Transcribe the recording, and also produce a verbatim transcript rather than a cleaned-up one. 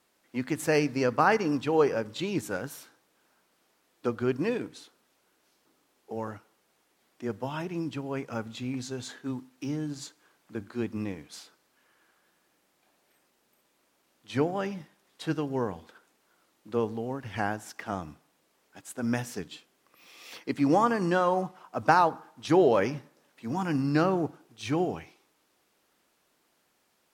You could say the abiding joy of Jesus, the good news. Or the abiding joy of Jesus who is the good news. Joy to the world. The Lord has come. That's the message. If you want to know about joy, if you want to know joy,